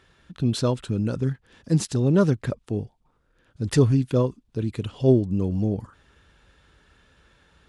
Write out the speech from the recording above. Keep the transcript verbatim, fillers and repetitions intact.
himself to another and still another cupful, until he felt that he could hold no more.